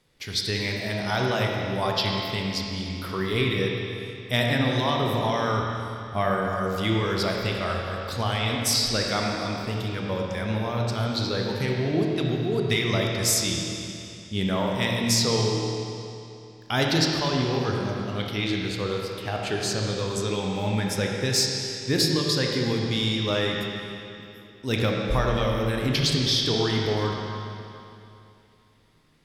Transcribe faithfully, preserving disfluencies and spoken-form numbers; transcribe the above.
Interesting. And, and I like watching things being created. And, and a lot of our our, our viewers, I think, are, are clients. Like I'm, I'm thinking about them a lot of times. It's like, okay, well, what, the, what would they like to see? You know? And so I just call you over on occasion to sort of capture some of those little moments. Like this, this looks like it would be like, like a part of a, an interesting storyboard